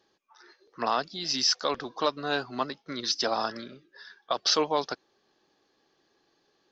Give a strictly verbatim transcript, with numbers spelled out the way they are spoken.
V mládí získal důkladné humanitní vzdělání a absolvoval také gymnázium.